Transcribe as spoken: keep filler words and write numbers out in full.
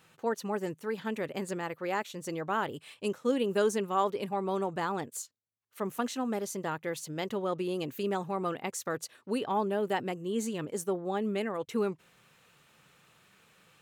supports more than three hundred enzymatic reactions in your body, including those involved in hormonal balance. From functional medicine doctors to mental well-being and female hormone experts, we all know that magnesium is the one mineral to improve